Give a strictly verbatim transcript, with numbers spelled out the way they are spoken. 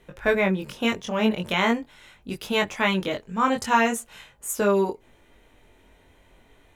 a program you can't join again. You can't try and get monetized. So